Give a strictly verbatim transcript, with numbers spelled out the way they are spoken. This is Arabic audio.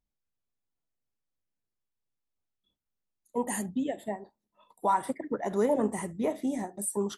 انت هتبيع فعلا. وعلى فكره، والادويه ما انت هتبيع فيها، بس المشكله